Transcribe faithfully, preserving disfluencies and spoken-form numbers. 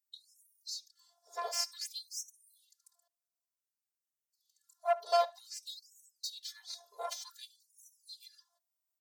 Thus is the history. Our blood these days, teachers, most of it, even